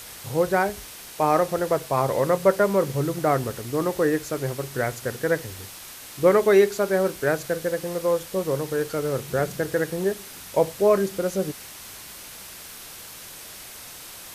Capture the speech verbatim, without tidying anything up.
हो जाए। Power of होने के बाद पावर ऑन ऑफ बटन और वॉल्यूम डाउन बटन दोनों को एक साथ यहाँ पर प्रेस करके रखेंगे। दोनों को एक साथ यहाँ पर प्रेस करके रखेंगे दोस्तों, दोनों को एक साथ यहाँ पर प्रेस करके रखेंगे। ओप्पो और इस तरह से